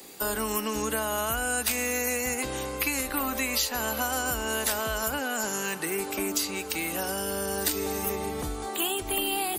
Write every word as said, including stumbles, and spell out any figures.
অনুরাগে কে গো দিশাহারা ডেকেছি কে আগে কে দিয়ে